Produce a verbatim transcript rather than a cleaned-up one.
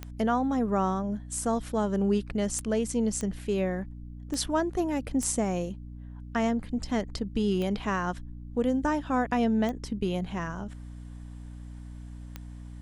In all my wrong, self-love and weakness, laziness and fear, this one thing I can say, I am content to be and have what in thy heart I am meant to be and have.